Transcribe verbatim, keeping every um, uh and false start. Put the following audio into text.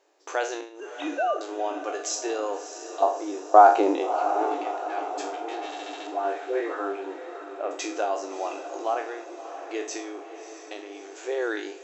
present one, but it's still upbeat, rocking. It can really get down to it. My favorite version of two thousand one. A lot of great people get to, and a very